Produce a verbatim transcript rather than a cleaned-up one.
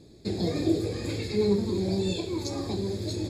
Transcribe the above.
Iya. Anak-anak ada yang gitu, pengen